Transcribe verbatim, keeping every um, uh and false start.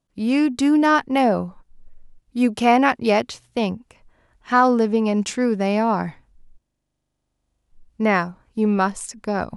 You do not know. You cannot yet think how living and true they are. Now you must go.